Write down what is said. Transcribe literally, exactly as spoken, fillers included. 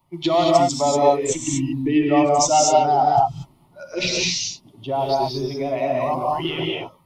Johnson's about to get baited off the side of the map. Josh, this isn't going to end well for you.